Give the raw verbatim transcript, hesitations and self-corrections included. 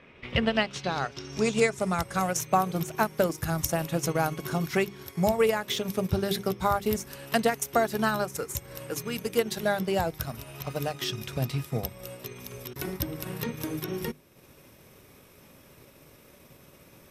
In the next hour, we'll hear from our correspondents at those camp centres around the country, more reaction from political parties and expert analysis as we begin to learn the outcome of election twenty-four.